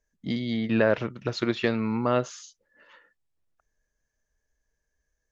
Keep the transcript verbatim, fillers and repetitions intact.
Y la, r- la solución más